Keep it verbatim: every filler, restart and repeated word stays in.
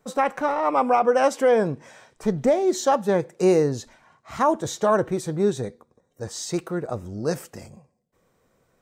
dot com. I'm Robert Estrin. Today's subject is how to start a piece of music, the secret of lifting.